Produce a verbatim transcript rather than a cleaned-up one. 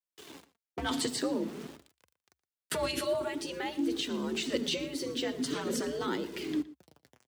Not at all. For we've already made the charge that Jews and Gentiles alike